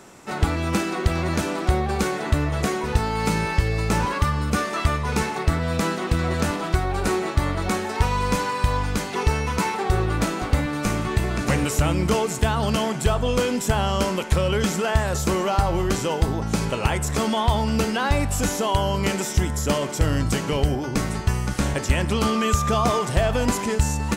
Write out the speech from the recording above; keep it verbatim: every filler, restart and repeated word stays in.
When the sun goes down or double in town, the colors last for hours, oh. The lights come on, the night's a song, and the streets all turn to gold. A gentle mist called heaven's kiss